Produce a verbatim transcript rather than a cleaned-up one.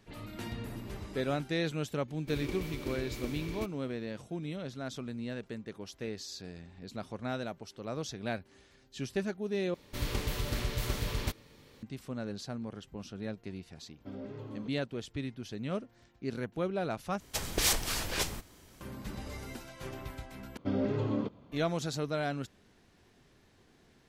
Pero antes, nuestro apunte litúrgico es domingo, nueve de junio, es la solemnidad de Pentecostés, eh, es la jornada del apostolado seglar. Si usted acude... antífona del Salmo responsorial que dice así: envía tu Espíritu, Señor, y repuebla la faz. Y vamos a saludar a nuestro